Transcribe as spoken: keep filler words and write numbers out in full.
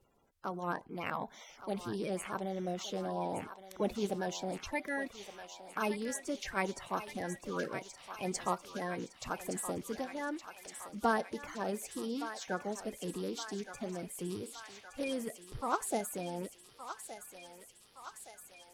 a lot now. When he is having an emotional, when he's emotionally triggered, I used to try to talk him through it and talk him, talk some sense into him. But because he struggles with A D H D tendencies, his processing, processing, processing